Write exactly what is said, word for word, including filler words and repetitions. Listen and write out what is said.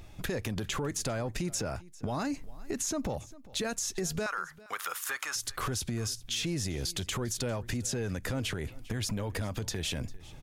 pick in Detroit-style pizza. Why? It's simple. Jets is better. With the thickest, crispiest, cheesiest Detroit-style pizza in the country, there's no competition.